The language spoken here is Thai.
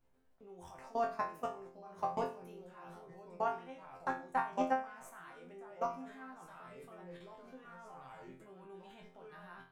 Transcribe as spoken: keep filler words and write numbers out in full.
หนูขอโทษค่ะเฟิร์นบอลขอโทษจริงค่ะบอลไม่ได้ตั้งใจที่จะมาสายเป็นรอบที่ห้าหรอกนะคะพี่เฟิร์นรอบที่ห้าหรอกหนูหนูมีเหตุผลนะคะ